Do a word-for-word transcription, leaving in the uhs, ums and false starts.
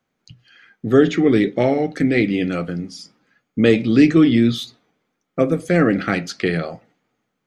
Virtually all Canadian ovens make legal use of the Fahrenheit scale.